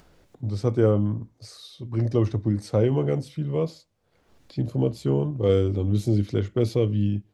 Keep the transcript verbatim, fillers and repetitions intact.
Und das hat ja, das bringt, glaube ich, der Polizei immer ganz viel was, die Information, weil dann wissen sie vielleicht besser, wie